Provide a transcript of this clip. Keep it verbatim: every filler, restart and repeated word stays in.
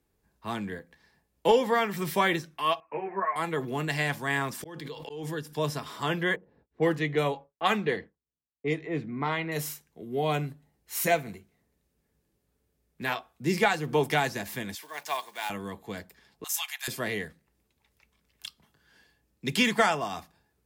hundred. Over under for the fight is up, over under one and a half rounds. For it to go over, it's plus one hundred. For it to go under, it is minus one seventy. Now, these guys are both guys that finished. We're going to talk about it real quick. Let's look at this right here. Nikita Krylov,